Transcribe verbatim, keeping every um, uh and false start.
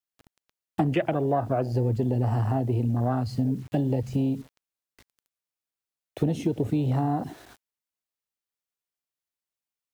أن جعل الله عز وجل لها هذه المواسم التي تنشط فيها